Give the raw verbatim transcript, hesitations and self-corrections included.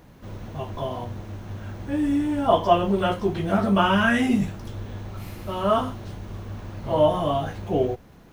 ออกกองเฮ้ยออกกองแล้วมึงนัดกูกินข้าวทำไมอ๋ออ๋อกู